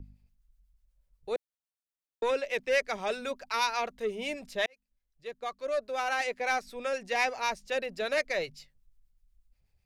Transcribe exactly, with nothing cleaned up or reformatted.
ओहि बोल एतेक हल्लुक आ अर्थहीन छैक जे ककरो द्वारा एकरा सुनल जायब आश्चर्यजनक अछि।